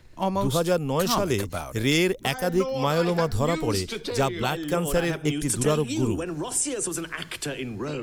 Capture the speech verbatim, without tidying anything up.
দুই হাজার নয় সালে রের একাধিক মায়োলোমা ধরা পড়ে, যা ব্লাড ক্যান্সারের একটি দুরারোগ্য রূপ।